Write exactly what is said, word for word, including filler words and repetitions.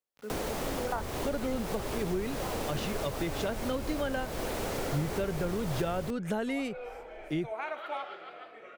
कर दळून पक्की होईल अशी अपेक्षाच नव्हती मला. ही तर जणू जादूच झाली. एक